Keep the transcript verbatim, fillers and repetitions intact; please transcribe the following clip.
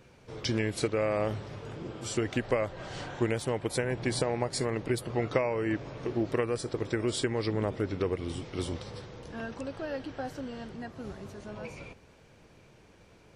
Činjenica da su ekipa koju ne smemo podceniti, samo maksimalnim pristupom kao i u prva dva seta protiv Rusije možemo napraviti dobar rezultat. Koliko je ekipa Estonije nepoznanica za vas?